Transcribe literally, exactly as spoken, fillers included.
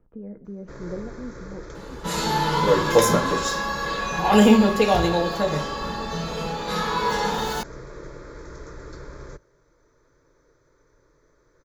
Dear, dear Helen, let me see. 뭘 버스한테지? 아니, 어떻게 아닌 것 같아.